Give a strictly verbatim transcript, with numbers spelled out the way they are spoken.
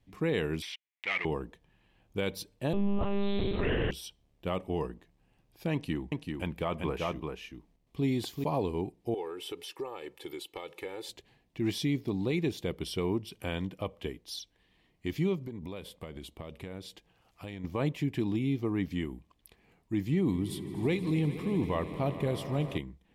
prayers dot org. That's M I prayers dot org. Thank you, thank you, and God bless, and God you. bless you. Please follow or subscribe to this podcast to receive the latest episodes and updates. If you have been blessed by this podcast, I invite you to leave a review. Reviews greatly improve our podcast ranking